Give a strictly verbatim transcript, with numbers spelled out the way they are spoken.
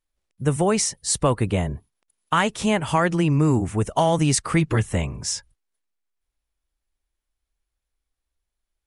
The voice spoke again. I can't hardly move with all these creeper things.